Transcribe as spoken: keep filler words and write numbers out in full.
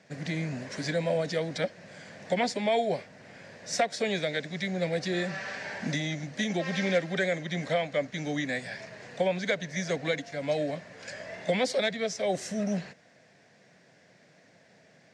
kuti mufuzira mawa chauta komanso mauwa sakusonyeza ngati kuti mwina mwache ndi mpingo kuti mwina tikutenga kuti mkhala mka mpingo wina iya koma muzikapitiriza kulalikira mauwa komanso anatipasa ufulu